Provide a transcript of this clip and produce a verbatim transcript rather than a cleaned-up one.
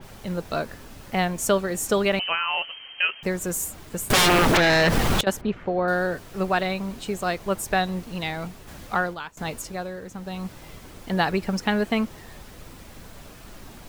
in the book, and Silver is still getting. There's this this thing where just before the wedding, she's like, "Let's spend, you know, our last nights together" or something, and that becomes kind of a thing.